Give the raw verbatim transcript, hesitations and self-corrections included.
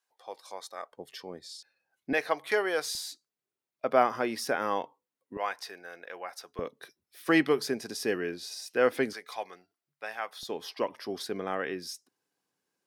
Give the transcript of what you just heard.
podcast app of choice. Nick, I'm curious about how you set out writing an Iwata book. Three books into the series, there are things in common. They have sort of structural similarities.